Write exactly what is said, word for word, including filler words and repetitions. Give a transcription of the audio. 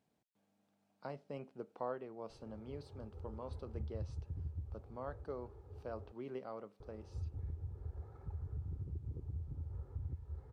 I think the party was an amusement for most of the guests, but Marco felt really out of place.